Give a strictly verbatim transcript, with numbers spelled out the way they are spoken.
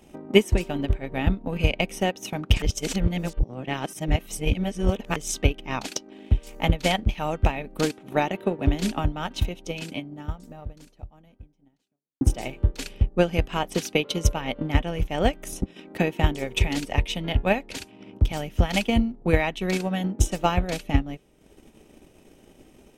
This week on the program, we'll hear excerpts from Speak Out, an event held by a group of radical women on March fifteenth in Naarm, Melbourne to honour International Women's Day. We'll hear parts of speeches by Natalie Felix, co-founder of Trans Action Network, Kelly Flanagan, Wiradjuri woman, survivor of family